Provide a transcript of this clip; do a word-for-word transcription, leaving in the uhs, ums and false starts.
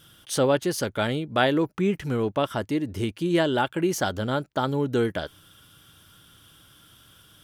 उत्सवाचे सकाळीं बायलो पीठ मेळोवपा खातीर धेकी ह्या लांकडी साधनांत तांदूळ दळटात.